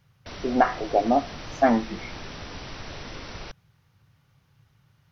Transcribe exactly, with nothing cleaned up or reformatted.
Il marque également cinq buts.